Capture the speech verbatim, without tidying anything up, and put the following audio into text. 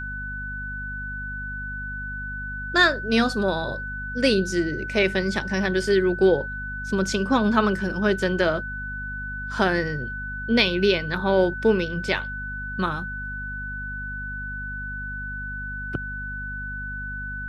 那你有什么例子可以分享看看？就是如果什么情况他们可能会真的很内敛，然后不明讲吗？